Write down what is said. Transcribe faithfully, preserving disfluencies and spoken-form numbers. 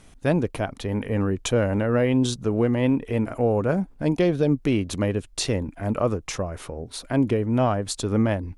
Then the captain, in return, arranged the women in order, and gave them beads made of tin and other trifles, and gave knives to the men.